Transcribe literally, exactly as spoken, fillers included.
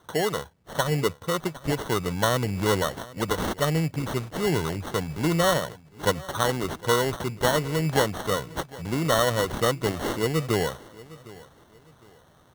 Corner, find the perfect gift for the mom in your life with a stunning piece of jewelry from Blue Nile. From timeless pearls to dazzling gemstones, Blue Nile has something she'll adore.